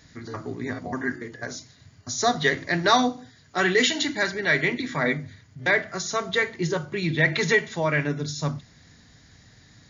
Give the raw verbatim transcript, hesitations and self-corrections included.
For example, we have ordered it as a subject, and now a relationship has been identified that a subject is a prerequisite for another subject.